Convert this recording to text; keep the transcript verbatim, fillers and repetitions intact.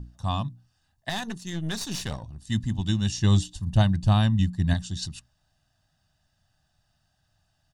com. And if you miss a show, a few people do miss shows from time to time, you can actually subscribe.